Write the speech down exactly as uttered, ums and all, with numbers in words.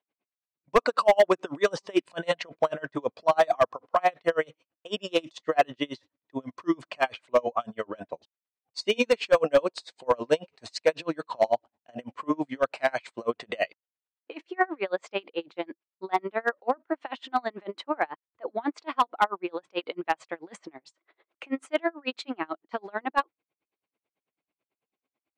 Book a call with the Real Estate Financial Planner to apply our proprietary eighty-eight strategies to improve cash flow on your rentals. See the show notes for a link to schedule your call and improve your cash flow today. If you're a real estate agent, lender, or professional inventora that wants to help our real estate investor listeners, consider reaching out to learn about